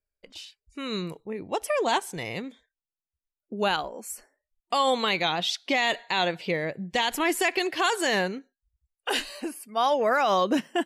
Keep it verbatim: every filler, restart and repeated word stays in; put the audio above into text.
Hmm, wait, what's her last name? Wells. Oh my gosh, get out of here. That's my second cousin. Small world.